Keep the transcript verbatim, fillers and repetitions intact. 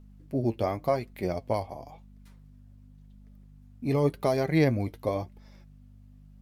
puhutaan kaikkea pahaa. Iloitkaa ja riemuitkaa,